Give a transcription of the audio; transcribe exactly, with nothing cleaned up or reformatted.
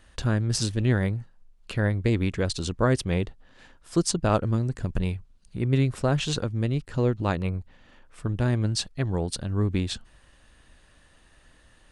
Time Missus Veneering, carrying baby dressed as a bridesmaid, flits about among the company, emitting flashes of many-colored lightning from diamonds, emeralds, and rubies.